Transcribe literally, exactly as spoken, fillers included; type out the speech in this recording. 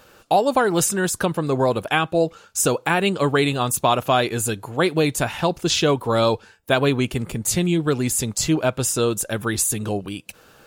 All of our listeners come from the world of Apple, so adding a rating on Spotify is a great way to help the show grow. That way we can continue releasing two episodes every single week.